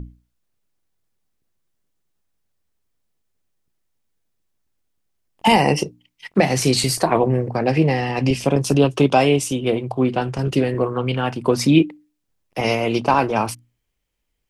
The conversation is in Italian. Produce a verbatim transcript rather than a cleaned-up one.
Eh, sì. Beh, sì, ci sta comunque. Alla fine, a differenza di altri paesi che- in cui i cantanti vengono nominati così, eh, l'Italia